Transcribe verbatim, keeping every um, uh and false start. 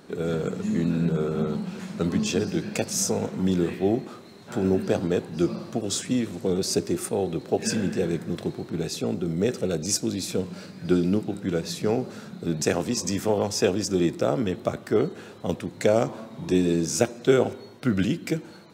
euh, une, euh, un budget de quatre cent mille euros pour nous permettre de poursuivre cet effort de proximité avec notre population, de mettre à la disposition de nos populations euh, services, différents services de l'État, mais pas que, en tout cas des acteurs publics